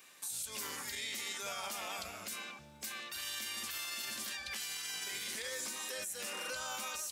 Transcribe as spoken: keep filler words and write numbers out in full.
su vida. Mi gente se rasga